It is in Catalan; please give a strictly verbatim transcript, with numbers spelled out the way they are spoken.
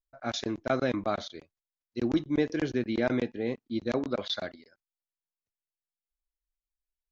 assentada en base, de vuit metres de diàmetre i deu d'alçària.